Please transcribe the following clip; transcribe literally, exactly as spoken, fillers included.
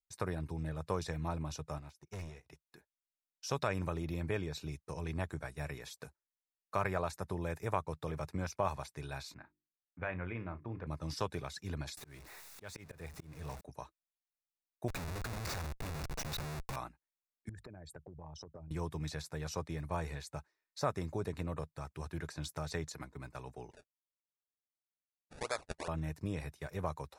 Historian tunneilla toiseen maailmansotaan asti ei ehditty. Sotainvalidien veljesliitto oli näkyvä järjestö. Karjalasta tulleet evakot olivat myös vahvasti läsnä. Väinö Linnan tuntematon sotilas ilmestyi, ja siitä tehtiin elokuva. Kukin ilmoituksensa mukaan. Yhtenäistä kuvaa sotaan joutumisesta ja sotien vaiheesta saatiin kuitenkin odottaa tuhatyhdeksänsataaseitsemänkymmentäluvulla. Palanneet miehet ja evakot